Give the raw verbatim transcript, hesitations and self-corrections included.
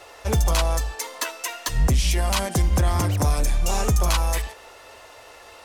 Lollipop. Еще один трак, лали, лоллипоп.